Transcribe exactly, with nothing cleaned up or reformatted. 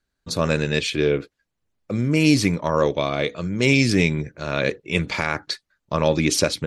on an initiative, amazing R O I, amazing uh, impact on all the assessment